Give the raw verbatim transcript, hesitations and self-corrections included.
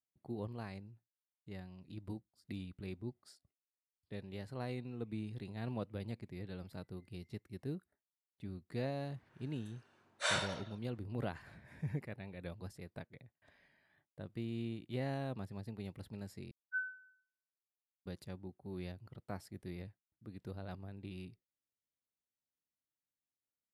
Buku online yang e-books di Playbooks dan ya selain lebih ringan, muat banyak gitu ya dalam satu gadget gitu, juga ini pada umumnya lebih murah karena nggak ada ongkos cetak ya. Tapi ya masing-masing punya plus minus sih. Baca buku yang kertas gitu ya, begitu halaman di